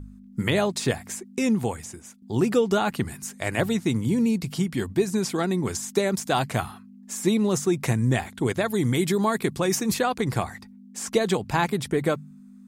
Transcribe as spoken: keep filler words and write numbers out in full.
Mail checks, invoices, legal documents, and everything you need to keep your business running with Stamps dot com. Seamlessly connect with every major marketplace and shopping cart. Schedule package pickup